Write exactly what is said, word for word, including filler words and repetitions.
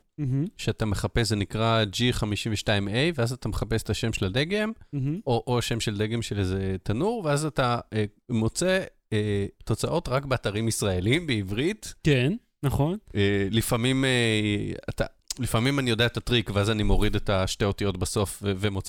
שאתה מחפש, זה נקרא ג'י חמישים ושתיים איי, ואז אתה מחפש את השם של הדגם, או שם של דגם של איזה תנור, ואז אתה מוצא תוצאות רק באתרים ישראלים, בעברית. כן, נכון. לפעמים, לפעמים אני יודע את הטריק, ואז אני מוריד את השתי אותיות בסוף, ומוצא